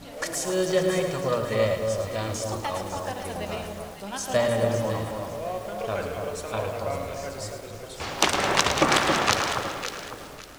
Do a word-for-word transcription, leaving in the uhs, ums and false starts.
苦痛じゃないところでダンスとか音楽っていうのが伝えられるものが多分あると思います。